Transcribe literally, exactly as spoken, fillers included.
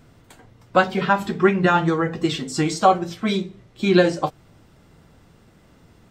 But you have to bring down your repetition. So you start with three kilos of